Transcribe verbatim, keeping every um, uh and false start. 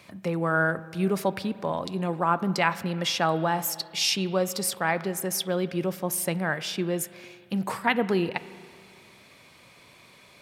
They were beautiful people. You know, Robin Daphne Michelle West, she was described as this really beautiful singer. She was incredibly